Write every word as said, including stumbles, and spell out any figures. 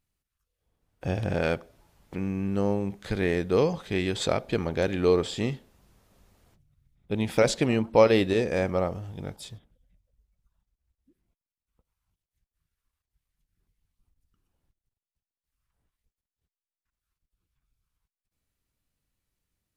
Eh, non credo che io sappia, magari loro sì. Rinfrescami un po' le idee. Eh, brava, grazie.